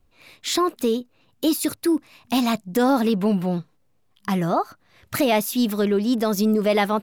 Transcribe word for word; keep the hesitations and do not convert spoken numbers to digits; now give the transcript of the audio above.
chanter et surtout, elle adore les bonbons. Alors, prêt à suivre Loli dans une nouvelle aventure ?